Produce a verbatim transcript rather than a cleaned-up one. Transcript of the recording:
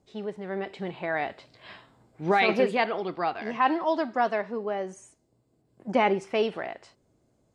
he was never meant to inherit. Right, so, his, so he had an older brother. He had an older brother who was Daddy's favorite.